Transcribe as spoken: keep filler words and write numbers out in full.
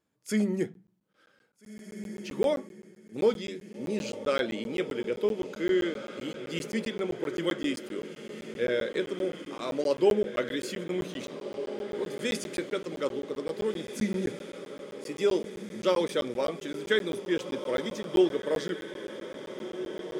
цинь. Чего многие не ждали и не были готовы к действительному противодействию этому молодому агрессивному хищнику. Вот в двести пятьдесят пятом году, когда на троне Цинь сидел Джао Сянван, чрезвычайно успешный правитель, долго прожив